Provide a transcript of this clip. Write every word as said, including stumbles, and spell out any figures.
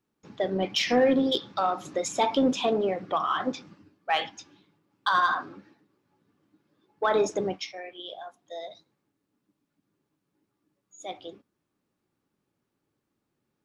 the maturity of the second ten-year bond, right? Um, what is the maturity of the second